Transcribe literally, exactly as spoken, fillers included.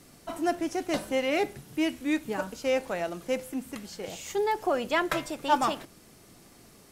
Altına peçete serip bir büyük ya. şeye koyalım. Tepsimsi bir şeye. Şuna koyacağım, peçeteyi tamam. çek.